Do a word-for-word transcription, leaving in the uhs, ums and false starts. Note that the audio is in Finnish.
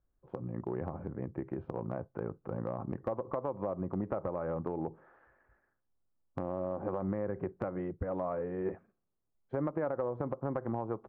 se on niin kuin ihan hyvin tikissä ollut näiden juttujen kanssa. Niin katsotaan, että niin kuin mitä pelaajia on tullut. Uh, jotain merkittäviä pelaajia. Sen mä tiedän, että sen, sen takia mä haluaisin ottaa